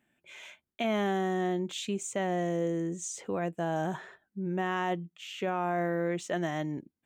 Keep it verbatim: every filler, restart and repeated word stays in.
And she says, who are the Magyars? And then